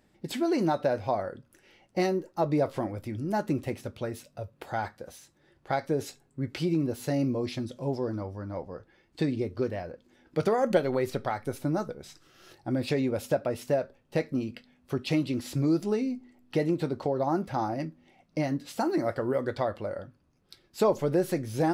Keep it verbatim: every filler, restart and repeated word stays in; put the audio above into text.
It's really not that hard. And I'll be upfront with you, nothing takes the place of practice. Practice repeating the same motions over and over and over until you get good at it. But there are better ways to practice than others. I'm going to show you a step-by-step technique for changing smoothly, getting to the chord on time, and sounding like a real guitar player. So for this example,